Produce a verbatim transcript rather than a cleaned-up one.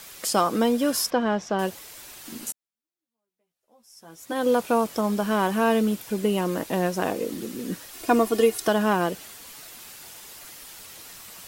Så, men just det här så här, snälla prata om det här, här är mitt problem, så här, kan man få dryfta det här?